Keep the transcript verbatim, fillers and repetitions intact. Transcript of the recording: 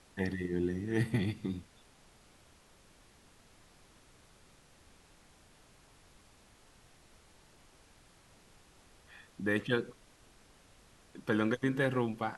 Terrible. De hecho, perdón que te interrumpa,